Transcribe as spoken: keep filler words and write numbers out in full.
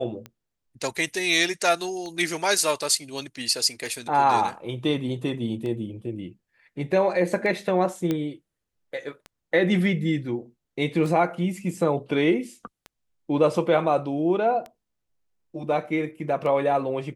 Como? Então quem tem ele tá no nível mais alto, assim, do One Piece, assim, questão de poder, né? Ah, entendi, entendi, entendi, entendi. Então, essa questão, assim, é, é dividido entre os hakis, que são três, o da super armadura, o daquele que dá pra olhar longe